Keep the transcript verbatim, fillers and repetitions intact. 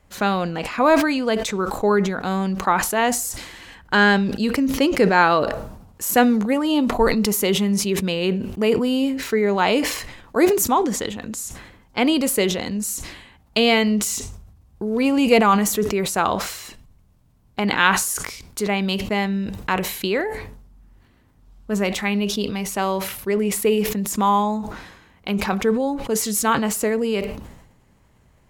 phone, like however you like to record your own process, um, you can think about some really important decisions you've made lately for your life, or even small decisions, any decisions, and really get honest with yourself and ask, did I make them out of fear? Was I trying to keep myself really safe and small and comfortable? Was just not necessarily a